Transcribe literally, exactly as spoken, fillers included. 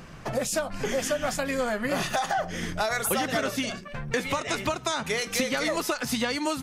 Eso, eso no ha salido de mí. A ver, Oye, pero si Esparta, Esparta. ¿Qué, qué, si, ya qué? Vimos a, si ya vimos